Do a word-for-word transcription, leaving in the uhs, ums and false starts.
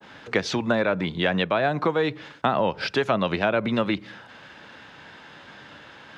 ke súdnej rady Jane Bajankovej a o Štefanovi Harabinovi,